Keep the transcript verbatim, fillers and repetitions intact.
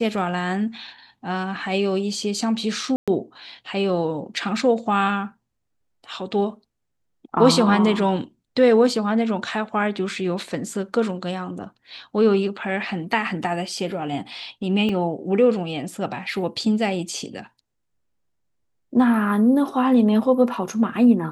蟹爪兰，呃，还有一些橡皮树，还有长寿花，好多。我喜欢那哦，种，对，我喜欢那种开花儿就是有粉色各种各样的。我有一盆儿很大很大的蟹爪莲，里面有五六种颜色吧，是我拼在一起的。那您的花里面会不会跑出蚂蚁呢？